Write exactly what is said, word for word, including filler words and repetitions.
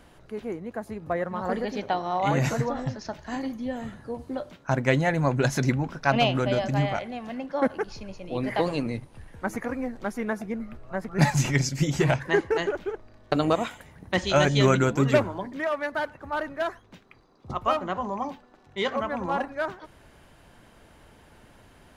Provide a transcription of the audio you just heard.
Oke, oke, ini kasih bayar mahal aja. Dikasih tahu awal, iya. Sesat kali dia, goblok. Harganya lima belas ribu ke kantong dua dua tujuh, Pak. Ini mending kok di sini-sini. Untung ini. Nasi kering ya, nasi nasi gini, nasi kering. Nasi crispy ya. Kantong berapa? Nasi nasi dua dua tujuh. Ini Om yang tadi kemarin kah? Apa? Kenapa, Momong? Iya, kenapa, Momong? Kemarin kah?